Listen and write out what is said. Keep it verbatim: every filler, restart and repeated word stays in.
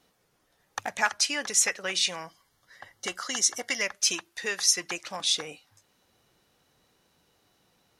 À partir de cette région, des crises épileptiques peuvent se déclencher.